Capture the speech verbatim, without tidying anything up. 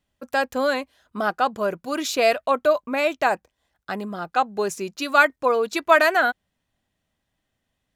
रावतां थंय म्हाका भरपूर शॅर ऑटो मेळटात आनी म्हाका बसीची वाट पळोवची पडना.